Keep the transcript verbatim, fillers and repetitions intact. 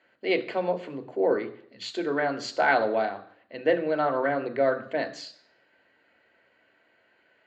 They had come up from the quarry and stood around the stile a while, and then went on around the garden fence.